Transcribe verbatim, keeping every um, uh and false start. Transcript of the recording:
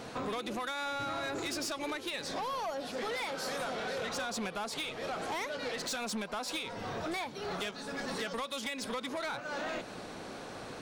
Πρώτη φορά είσαι στις αυγομαχίες? Όχι, πολλές. Έχεις ξανασυμμετάσχει? Ε? Έχεις ξανασυμμετάσχει? Ναι. Και, και πρώτος βγαίνεις πρώτη φορά?